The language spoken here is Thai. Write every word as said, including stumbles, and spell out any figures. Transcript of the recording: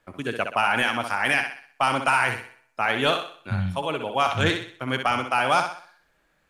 เพื่อจะจับปลาเนี่ยมาขายเนี่ยปลามันตายตายเยอะนะเขาก็เลยบอกว่าเฮ้ยทำไมปลามันตายวะ